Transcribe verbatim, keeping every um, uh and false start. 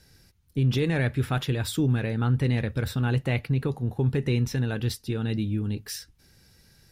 In genere è più facile assumere e mantenere personale tecnico con competenze nella gestione di Unix.